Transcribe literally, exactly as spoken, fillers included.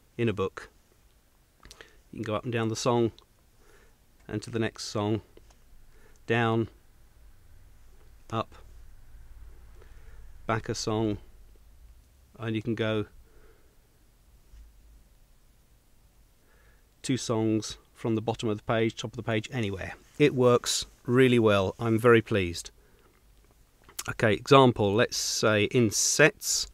in a book. You can go up and down the song and to the next song, down, up, back a song, and you can go two songs from the bottom of the page, top of the page, anywhere. It works really well. I'm very pleased. Okay, example, let's say in sets,